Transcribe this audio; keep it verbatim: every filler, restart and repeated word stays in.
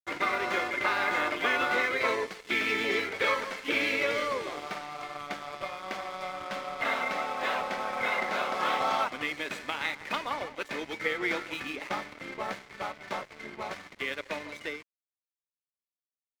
Karaoke. Get up on the stage.